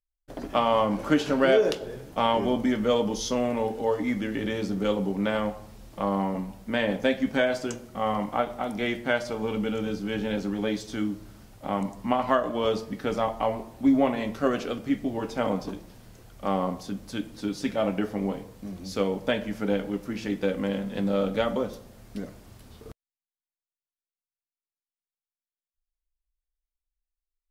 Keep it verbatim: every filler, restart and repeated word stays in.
Um, Christian rap um, will be available soon, or, or either it is available now. Um, man, thank you, Pastor. Um, I, I gave Pastor a little bit of this vision as it relates to um, my heart was because I, I, we want to encourage other people who are talented um, to, to, to seek out a different way. Mm-hmm. So thank you for that. We appreciate that, man. And uh, God bless. Yeah.